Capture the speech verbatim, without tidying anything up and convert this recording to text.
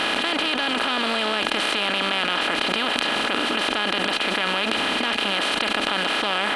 And he'd uncommonly like to see any man offer to do it, responded Mister Grimwig, knocking his stick upon the floor.